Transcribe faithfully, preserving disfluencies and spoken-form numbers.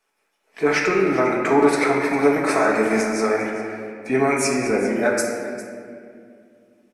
Der stundenlange Todeskampf muss eine Qual gewesen sein, wie man sie seit dem ersten